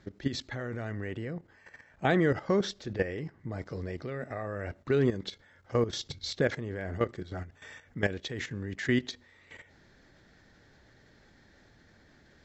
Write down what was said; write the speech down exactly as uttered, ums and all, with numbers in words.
of Peace Paradigm Radio. I'm your host today, Michael Nagler. Our brilliant host, Stephanie Van Hook, is on meditation retreat.